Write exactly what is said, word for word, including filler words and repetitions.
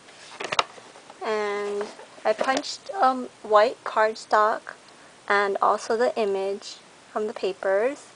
And I punched um, white cardstock and also the image from the papers.